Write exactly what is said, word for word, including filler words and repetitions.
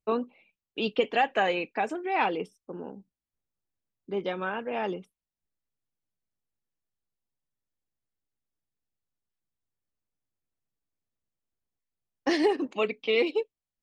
y que trata de casos reales, como de llamadas reales. ¿Por qué?